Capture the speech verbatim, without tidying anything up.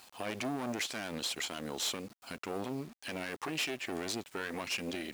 I do understand, Mister Samuelson, I told him, and I appreciate your visit very much indeed.